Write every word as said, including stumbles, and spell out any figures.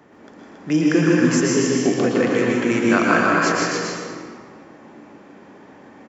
Beacon recently opened a new Granada Artists.